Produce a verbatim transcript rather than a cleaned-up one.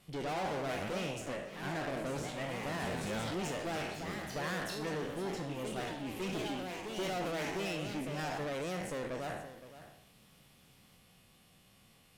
did all the right things, but I'm not going to boast of any of that. It's just use it. Like, that's really cool to me, is like, you think if you did all the right things, you can have the right answer, but that's